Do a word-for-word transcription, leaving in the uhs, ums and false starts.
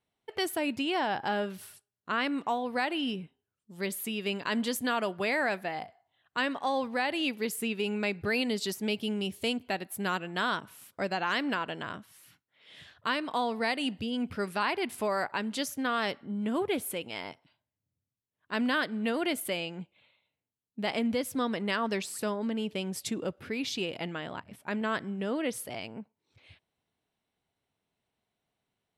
this idea of I'm already receiving, I'm just not aware of it. I'm already receiving. My brain is just making me think that it's not enough or that I'm not enough. I'm already being provided for. I'm just not noticing it. I'm not noticing that in this moment now, there's so many things to appreciate in my life. I'm not noticing